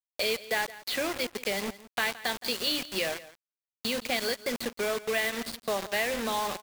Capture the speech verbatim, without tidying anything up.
If that truth is again, find something easier. You can listen to programs for very more